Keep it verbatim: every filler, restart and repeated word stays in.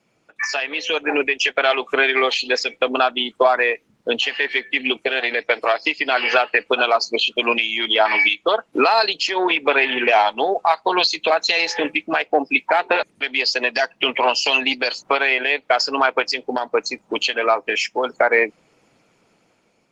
S-a emis ordinul de începere a lucrărilor și de săptămâna viitoare încep efectiv lucrările pentru a fi finalizate până la sfârșitul lunii iulie anul viitor. La liceul Ibrăileanu, acolo situația este un pic mai complicată. Trebuie să ne dea câte un tronson liber fără elevi, ca să nu mai pățim cum am pățit cu celelalte școli care